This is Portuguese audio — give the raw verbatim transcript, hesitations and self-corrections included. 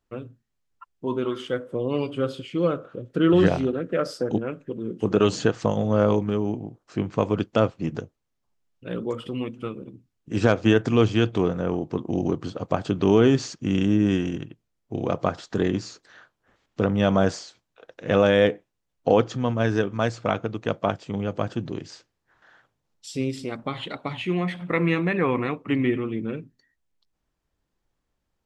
né? Poderoso Chefão, tu já assistiu a, a trilogia, Já. né? Que é a série, O né? Poderoso Poderoso Chefão. Chefão é o meu filme favorito da vida. É, eu gosto muito também. E já vi a trilogia toda, né? O, o, epi- a parte dois e o- a parte três. Para mim, é a mais. Ela é ótima, mas é mais fraca do que a parte um e a parte dois. Sim, sim, a parte, a parte um acho que pra mim é a melhor, né? O primeiro ali, né?